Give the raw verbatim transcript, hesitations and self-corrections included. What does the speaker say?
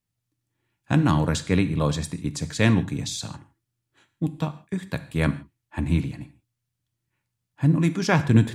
Hän naureskeli iloisesti itsekseen lukiessaan, mutta yhtäkkiä hän hiljeni. Hän oli pysähtynyt